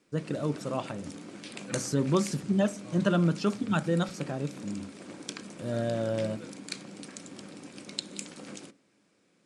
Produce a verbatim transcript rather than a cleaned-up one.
متذكر قوي بصراحه يعني. بس بص، في ناس انت لما تشوفهم هتلاقي نفسك عارفهم يعني. آه